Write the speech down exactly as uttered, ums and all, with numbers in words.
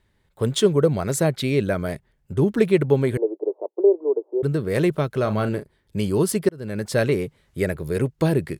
கொஞ்சம் கூட மனசாட்சியே இல்லாம டூப்ளிகேட் பொம்மைகள விக்கிற சப்ளையர்களோட சேர்ந்து வேலை பார்க்கலாமான்னு நீ யோசிக்கிறத நினைச்சாலே எனக்கு வெறுப்பா இருக்கு.